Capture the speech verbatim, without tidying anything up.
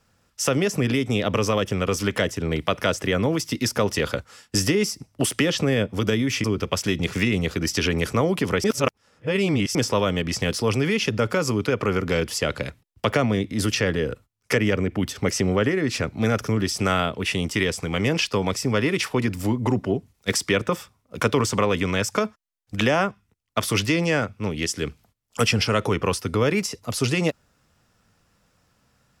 Совместный летний образовательно-развлекательный подкаст РИА Новости из Скалтеха. Здесь успешные, выдающиеся о последних веяниях и достижениях науки в России. Ремесленными словами объясняют сложные вещи, доказывают и опровергают всякое. Пока мы изучали карьерный путь Максима Валерьевича, мы наткнулись на очень интересный момент, что Максим Валерьевич входит в группу экспертов, которую собрала ЮНЕСКО для обсуждения, ну, если очень широко и просто говорить, обсуждения